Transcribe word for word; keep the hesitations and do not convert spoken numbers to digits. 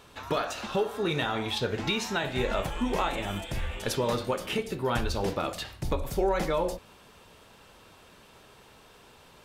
But hopefully now you should have a decent idea of who I am, as well as what Kick the Grind is all about. But before I go,